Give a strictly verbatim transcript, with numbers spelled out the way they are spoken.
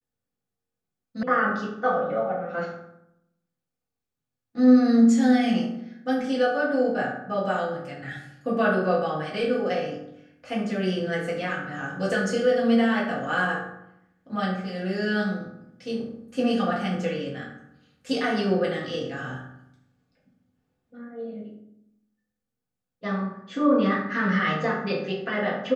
ตามคิดต่อยอดนะคะอืมใช่บางทีเราก็ดูแบบเบาๆเหมือนกันนะคุณปอดูเบาๆไหมได้ดูไอ้แทงเจอรีนอะไรสักอย่างไหมคะโบจำชื่อเรื่องไม่ได้แต่ว่ามันคือเรื่องที่ที่มีคำว่าแทงเจอรีนอะที่อายุเป็นนางเอกอะค่ะไม่ยังช่วงเนี้ยห่างหายจากเด็ดฟิกไปแบบชั่